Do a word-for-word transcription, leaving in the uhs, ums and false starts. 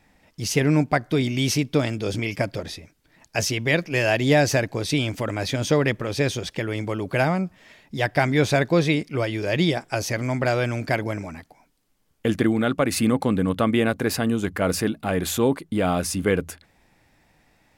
hicieron un pacto ilícito en dos mil catorce. A Sibert le daría a Sarkozy información sobre procesos que lo involucraban y a cambio Sarkozy lo ayudaría a ser nombrado en un cargo en Mónaco. El tribunal parisino condenó también a tres años de cárcel a Herzog y a Sibert.